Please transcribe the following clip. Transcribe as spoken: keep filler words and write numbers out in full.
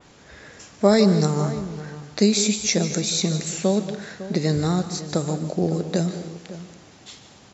война тысяча восемьсот двенадцатого года